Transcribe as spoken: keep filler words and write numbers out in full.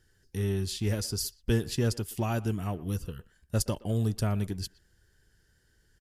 is she has to spend, she has to fly them out with her. That's the only time they get to.